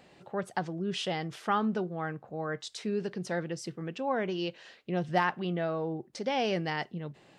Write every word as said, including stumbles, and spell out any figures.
court's evolution from the Warren Court to the conservative supermajority, you know, that we know today, and that, you know,